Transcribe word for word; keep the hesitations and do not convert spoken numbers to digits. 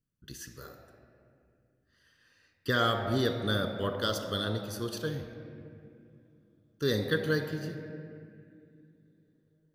छोटी-सी बात। क्या आप भी अपना पॉडकास्ट बनाने की सोच रहे हैं? तो एंकर ट्राई कीजिए।